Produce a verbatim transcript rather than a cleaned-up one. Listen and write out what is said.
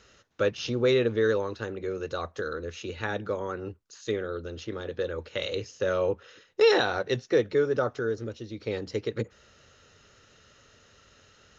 but she waited a very long time to go to the doctor. And if she had gone sooner, then she might have been okay. So yeah, it's good. Go to the doctor as much as you can. Take it.